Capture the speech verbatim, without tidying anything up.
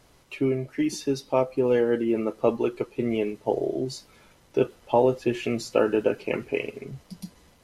To increase his popularity in the public opinion polls, the politician started a campaign.